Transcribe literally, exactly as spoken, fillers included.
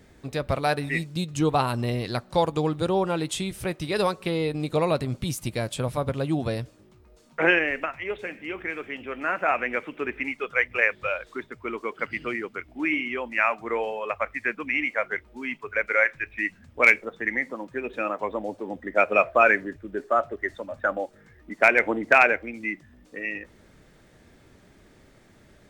a parlare sì. di, di Giovane, l'accordo col Verona, le cifre, ti chiedo anche Nicolò la tempistica, ce la fa per la Juve? Eh, ma io senti, io credo che in giornata venga tutto definito tra i club, questo è quello che ho capito io, per cui io mi auguro la partita è domenica, per cui potrebbero esserci, ora il trasferimento non credo sia una cosa molto complicata da fare in virtù del fatto che insomma siamo Italia con Italia, quindi eh,